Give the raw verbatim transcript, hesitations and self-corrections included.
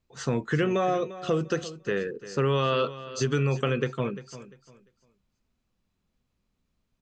その車買うときって、それは自分のお金で買うんですか？